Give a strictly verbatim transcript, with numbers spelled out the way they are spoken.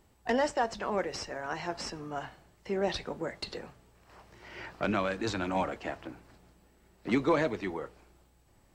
Unless that's an order, sir, I have some uh, theoretical work to do. Uh, no, it isn't an order, Captain. You go ahead with your work.